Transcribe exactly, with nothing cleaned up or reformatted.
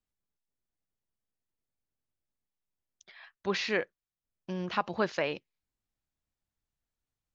不是，嗯，它不会飞。